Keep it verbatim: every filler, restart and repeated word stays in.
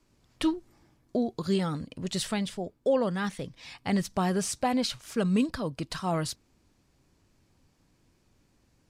tout ou rien, which is French for all or nothing, and it's by the Spanish flamenco guitarist